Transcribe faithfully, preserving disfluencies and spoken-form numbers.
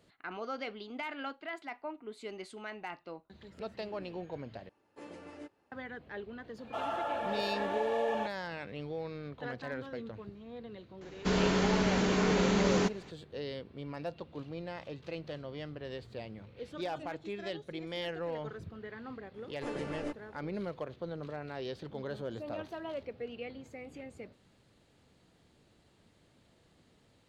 a modo de blindarlo tras la conclusión de su mandato. No tengo ningún comentario. A ver, ¿alguna atención? Ninguna, ningún comentario al respecto. De imponer en el Congreso. Eh, mi mandato culmina el treinta de noviembre de este año. Y a partir del primero... ¿Le corresponderá nombrarlo? Y al primer, a mí no me corresponde nombrar a nadie, es el Congreso del Estado. Señor, se habla de que pediría licencia en septiembre.